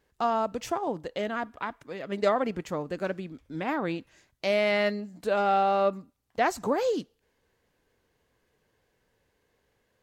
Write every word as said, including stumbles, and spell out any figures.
uh, betrothed. And I, I, I mean, they're already betrothed. They're going to be married. And um, that's great.